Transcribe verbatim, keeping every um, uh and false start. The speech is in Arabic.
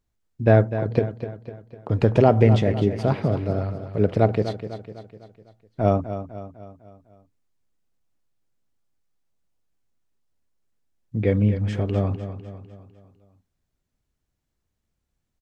ده كنت كنت بتلعب بنش اكيد صح ولا ولا بتلعب كتف؟ اه جميل ما شاء الله.